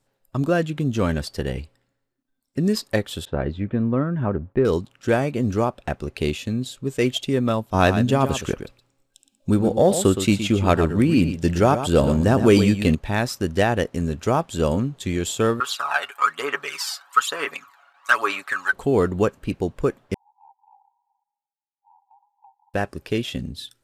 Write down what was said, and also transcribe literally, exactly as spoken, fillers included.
I'm glad you can join us today. In this exercise, you can learn how to build drag and drop applications with H T M L five and JavaScript. We will also teach you how to read the drop zone. That way you can pass the data in the drop zone to your server side or database for saving. That way you can record what people put in applications.